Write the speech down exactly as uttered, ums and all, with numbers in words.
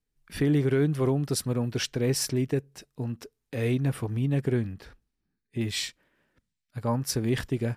viele Gründe, warum dass man unter Stress leidet. Und einer von meinen Gründen ist ein ganz wichtiger.